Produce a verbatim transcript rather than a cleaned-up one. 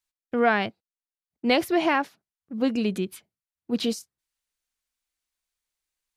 Right. Next we have выглядеть, which is